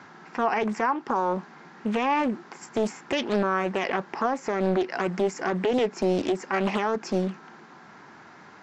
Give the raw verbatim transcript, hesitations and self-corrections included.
For example, there's the stigma that a person with a disability is unhealthy.